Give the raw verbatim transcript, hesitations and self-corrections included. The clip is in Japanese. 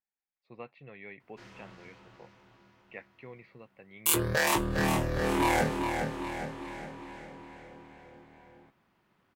育ちの良い坊ちゃんの良さと逆境に育った人間